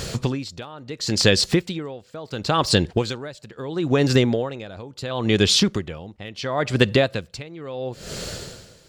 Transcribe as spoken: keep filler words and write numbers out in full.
Police Don Dixon says fifty-year-old Felton Thompson was arrested early Wednesday morning at a hotel near the Superdome and charged with the death of ten-year-old